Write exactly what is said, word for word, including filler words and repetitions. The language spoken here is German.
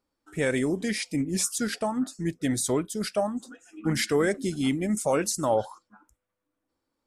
periodisch den Ist-Zustand mit dem Soll-Zustand und steuert gegebenenfalls nach.